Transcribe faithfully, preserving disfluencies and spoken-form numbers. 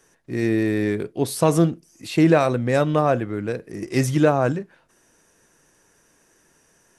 Ee, o sazın şeyli hali, meyanlı hali böyle, e, ezgili hali.